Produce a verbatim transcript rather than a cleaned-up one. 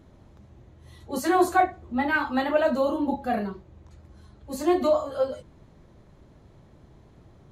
उसने उसका मैंने मैंने बोला दो रूम बुक करना, उसने दो